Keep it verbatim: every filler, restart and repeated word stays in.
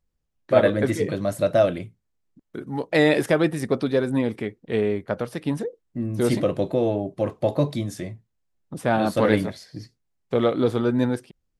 Ahora el Claro, es veinticinco es que, más tratable. eh, es que al veinticinco tú ya eres nivel que eh, catorce, quince, Mm, ¿sí o Sí, sí? por poco, por poco quince. O Los sea, por eso. Soleiners. Sí, sí. Solo, los solo niveles